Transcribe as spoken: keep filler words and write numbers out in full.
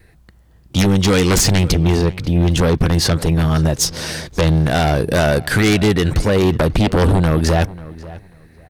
Do you enjoy listening to music? Do you enjoy putting something on that's been uh, uh, created and played by people who know exactly